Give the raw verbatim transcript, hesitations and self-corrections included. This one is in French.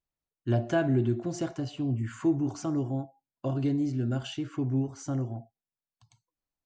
La table de concertation du Faubourg Saint-Laurent organise le marché Faubourg Saint-Laurent.